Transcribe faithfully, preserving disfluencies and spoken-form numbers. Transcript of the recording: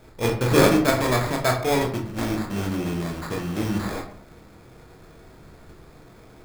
especialista con la Z Core y, y, y, y